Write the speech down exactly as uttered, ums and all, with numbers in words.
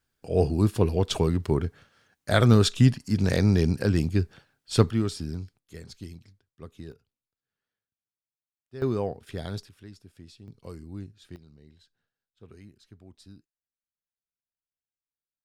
overhovedet får lov at trykke på det. Er der noget skidt i den anden ende af linket, så bliver siden ganske enkelt blokeret. Derudover fjernes de fleste phishing og øvrige svindelmails, så du ikke skal bruge tid